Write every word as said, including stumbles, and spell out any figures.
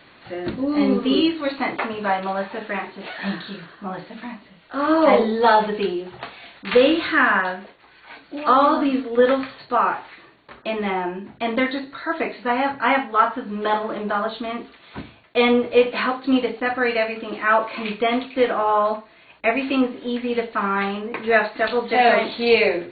Ooh. And these were sent to me by Melissa Francis. Thank you, Melissa Francis. Oh. I love these. They have wow. all these little spots in them, and they're just perfect because I have I have lots of metal embellishments, and it helped me to separate everything out, condensed it all. Everything's easy to find. You have several different. So cute.